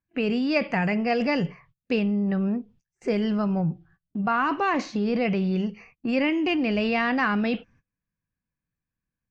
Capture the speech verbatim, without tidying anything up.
பெரிய தடங்கல்கள் பெண்ணும் செல்வமும். பாபா ஷீரடியில் இரண்டு நிலையான அமைப்பு